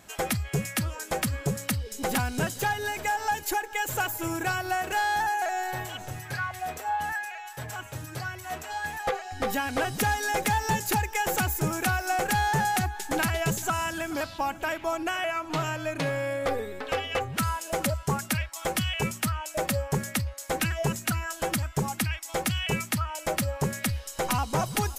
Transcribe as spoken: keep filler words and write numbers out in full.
जान चल गल छोड़ के ससुराल रे, जान चल गल छोड़ के ससुराल रे, नया साल में पटाइबो नया माल रे, अब पूछ